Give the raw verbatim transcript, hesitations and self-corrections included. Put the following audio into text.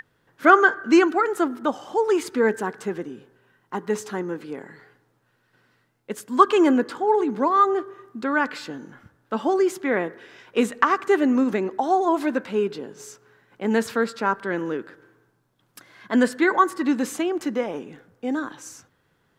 from the importance of the Holy Spirit's activity at this time of year. It's looking in the totally wrong direction. The Holy Spirit is active and moving all over the pages in this first chapter in Luke. And the Spirit wants to do the same today in us.